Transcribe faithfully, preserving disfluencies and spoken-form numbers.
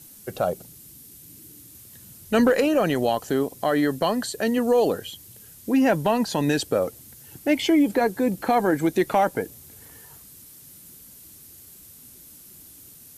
type. Number eight on your walkthrough are your bunks and your rollers. We have bunks on this boat. Make sure you've got good coverage with your carpet.